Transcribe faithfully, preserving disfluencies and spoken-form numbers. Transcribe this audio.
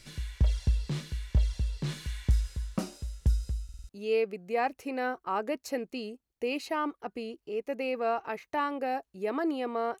ये विद्यार्थिन आगच्छन्ति तेषाम् अपि एतदेव अष्टाङ्ग यम नियम